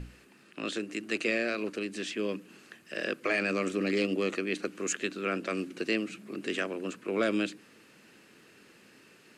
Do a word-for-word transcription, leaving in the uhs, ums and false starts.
en el sentit de que la utilització plena d'una llengua que havia estat proscrita durant tant de temps plantejava alguns problemes.